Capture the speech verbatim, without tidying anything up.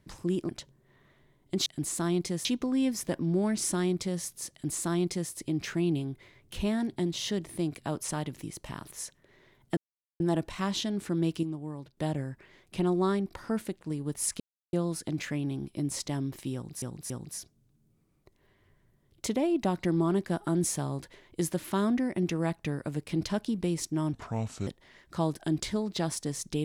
completely. And, she, and scientists, she believes that more scientists and scientists in training can and should think outside of these paths, and that a passion for making the world better can align perfectly with skills and training in STEM fields. Today, Doctor Monica Unseld is the founder and director of a Kentucky-based nonprofit called Until Justice Data